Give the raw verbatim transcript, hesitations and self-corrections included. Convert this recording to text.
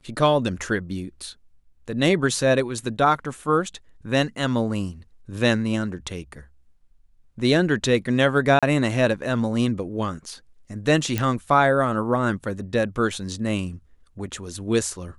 She called them tributes. The neighbor said it was the doctor first, then Emmeline, then the undertaker. The undertaker never got in ahead of Emmeline but once, and then she hung fire on a rhyme for the dead person's name, which was Whistler.